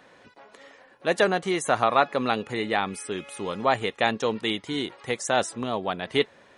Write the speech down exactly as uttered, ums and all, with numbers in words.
และเจ้าหน้าที่สหรัฐกำลังพยายามสืบสวนว่าเหตุการณ์โจมตีที่เท็กซัสเมื่อวันอาทิตย์